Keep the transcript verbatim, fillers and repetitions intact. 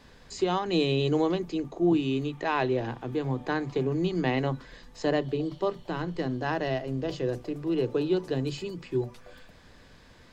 In un momento in cui in Italia abbiamo tanti alunni in meno, sarebbe importante andare invece ad attribuire quegli organici in più